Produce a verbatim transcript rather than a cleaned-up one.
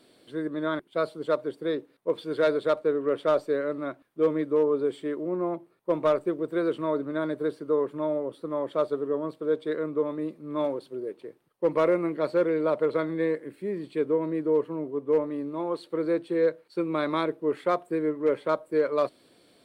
de milioane șase sute șaptezeci și trei mii opt sute șaizeci și șapte virgulă șase în două mii douăzeci și unu, comparativ cu treizeci și nouă de milioane trei sute douăzeci și nouă mii o sută nouăzeci și șase virgulă unsprezece în două mii nouăsprezece. Comparând încasările la persoanele fizice două mii douăzeci și unu cu două mii nouăsprezece, sunt mai mari cu șapte virgulă șapte la sută.